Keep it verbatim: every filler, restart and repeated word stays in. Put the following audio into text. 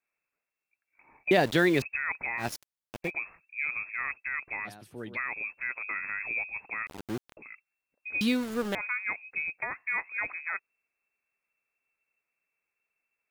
Yeah, during his pass. Before he died. Do you remember?